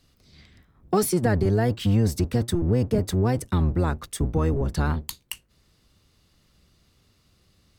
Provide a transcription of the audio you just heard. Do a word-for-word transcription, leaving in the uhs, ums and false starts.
Osita dey like use the kettle wey get white and black to boil water.